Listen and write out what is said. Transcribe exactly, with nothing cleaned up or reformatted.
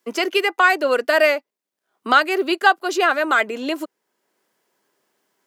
हाचेर कितें पाय दवरता रे? मागीर विकप कशीं हावें माड्डिल्लीं फुलां?